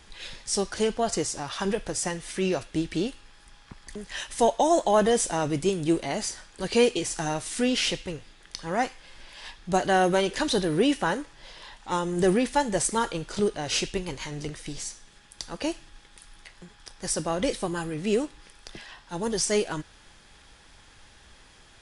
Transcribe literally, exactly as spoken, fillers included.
So ClearPos is one hundred percent free of B P. For all orders uh, within U S, okay, it's uh, free shipping. Alright, but uh, when it comes to the refund, um, the refund does not include uh, shipping and handling fees. Okay, that's about it for my review. I want to say um